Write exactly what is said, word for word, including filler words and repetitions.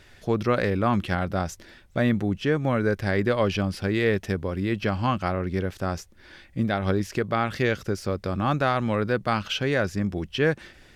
خود را اعلام کرده است و این بودجه مورد تایید آژانس‌های اعتباری جهان قرار گرفته است. این در حالی است که برخی اقتصاددانان در مورد بخش‌هایی از این بودجه